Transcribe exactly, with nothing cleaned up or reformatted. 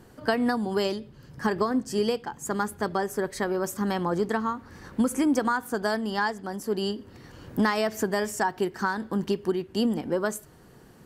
कर्ण मुवेल खरगोन जिले का समस्त बल सुरक्षा व्यवस्था में मौजूद रहा। मुस्लिम जमात सदर नियाज मंसूरी, नायब सदर साकिर खान, उनकी पूरी टीम ने व्यवस्था